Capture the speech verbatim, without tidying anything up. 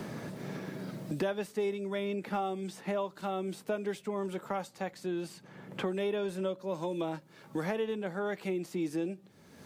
Devastating rain comes, hail comes, thunderstorms across Texas, tornadoes in Oklahoma. We're headed into hurricane season.